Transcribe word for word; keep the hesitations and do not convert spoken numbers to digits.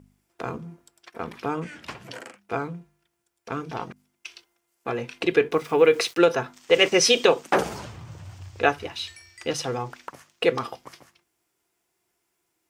Pam, pam, pam, pam, pam, pam. Vale, Creeper, por favor, explota. ¡Te necesito! Gracias, me has salvado. Qué majo.